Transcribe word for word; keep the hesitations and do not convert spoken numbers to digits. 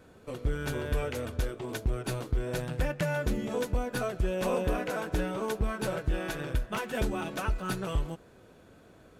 ọgbẹ́ ó gbọ́dọ̀ pẹ́ kó gbọ́dọ̀ pẹ́. Tẹ́tẹ́ mi ó gbọ́dọ̀ jẹ ó gbọ́dọ̀ jẹ ó gbọ́dọ̀ jẹ. Má jẹ́ wà bákan náà mọ́.